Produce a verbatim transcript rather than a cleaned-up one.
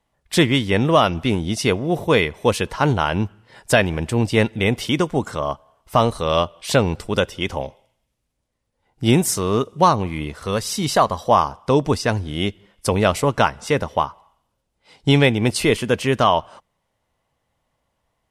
至于淫乱并一切污秽或是贪婪，在你们中间连提都不可，方合圣徒的体统。淫词、妄语和戏笑的话都不相宜，总要说感谢的话，因为你们确实的知道，